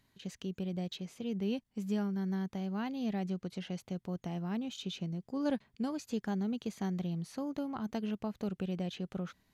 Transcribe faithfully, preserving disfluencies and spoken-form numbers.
Передачи «Среды», «Сделано на Тайване» и радиопутешествие по Тайваню с Чеченой Кулар, новости экономики с Андреем Солдовым, а также повтор передачи прошлого